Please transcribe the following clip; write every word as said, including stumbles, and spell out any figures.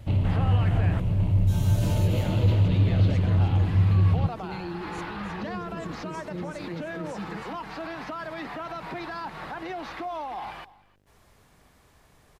car like that. Second half. Waterman down inside the twenty-two, locks it inside of his brother Peter, and he'll score.